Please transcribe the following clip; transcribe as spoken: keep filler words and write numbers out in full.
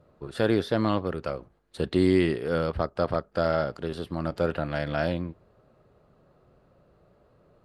Serius, saya malah baru tahu. Jadi eh, fakta-fakta krisis moneter dan lain-lain